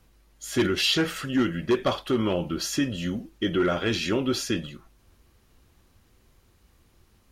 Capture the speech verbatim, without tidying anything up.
C'est le chef-lieu du département de Sédhiou et de la région de Sédhiou.